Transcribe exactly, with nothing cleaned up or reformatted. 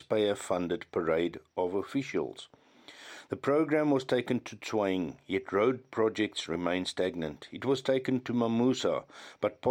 taxpayer-funded parade of officials. The program was taken to Tshwane, yet road projects remain stagnant. It was taken to Mamusa, but